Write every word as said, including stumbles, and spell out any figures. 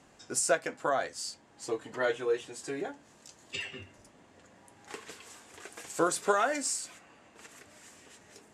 the second prize. So congratulations to you. First prize